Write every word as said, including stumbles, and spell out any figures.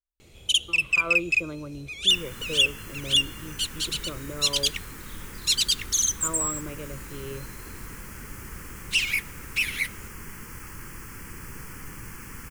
How are you feeling when you see your kids and then you, you just don't know how long am I going to see?